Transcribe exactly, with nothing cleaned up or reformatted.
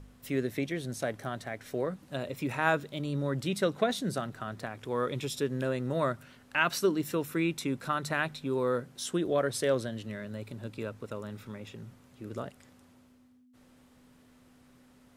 A few of the features inside Contact four. Uh, if you have any more detailed questions on Contact or are interested in knowing more, absolutely feel free to contact your Sweetwater sales engineer and they can hook you up with all the information you would like.